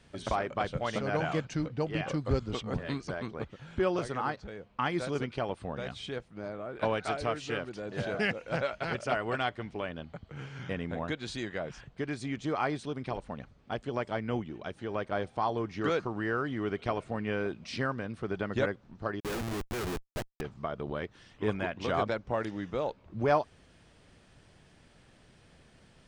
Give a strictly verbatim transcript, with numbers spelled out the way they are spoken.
by by pointing so that don't out. Get too, don't yeah. be too good this morning. Yeah, exactly. Bill, listen, I I, I used to live a, in California. That shift, man. I, oh, it's a I tough shift. That yeah. shift. It's all right. We're not complaining anymore. Good to see you guys. Good to see you, too. I used to live in California. I feel like I know you. I feel like I followed your good. career. You were the California chairman for the Democratic yep. Party there. You were very effective, by the way, in look, that look job. Look at that party we built. Well,